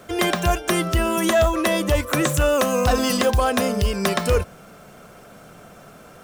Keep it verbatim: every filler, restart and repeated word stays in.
ni tortu juu ya uneja Kristo alilio bani nyini tortu